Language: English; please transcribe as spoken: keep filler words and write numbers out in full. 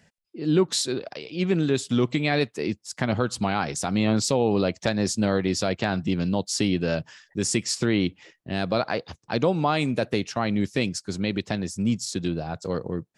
it looks, even just looking at it, it kind of hurts my eyes. I mean, I'm so like tennis nerdy, so I can't even not see the the six three. Uh, but I I don't mind that they try new things, because maybe tennis needs to do that, or or